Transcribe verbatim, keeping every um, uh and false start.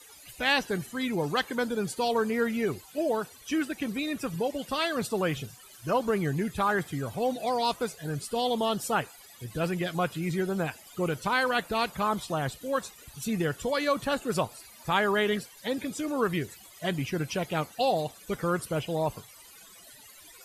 Fast and free to a recommended installer near you. Or choose the convenience of mobile tire installation. They'll bring your new tires to your home or office and install them on site. It doesn't get much easier than that. Go to TireRack.com slash sports to see their Toyo test results, tire ratings, and consumer reviews. And be sure to check out all the current special offers.